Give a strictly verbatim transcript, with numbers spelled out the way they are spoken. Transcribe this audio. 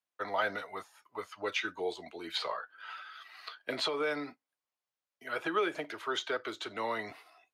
in alignment with, with what your goals and beliefs are. And so then, you know, I really think the first step is to knowing